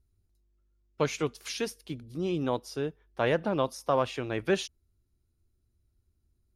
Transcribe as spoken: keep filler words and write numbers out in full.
Pośród wszystkich dni i nocy ta jedna noc stała się najwyższą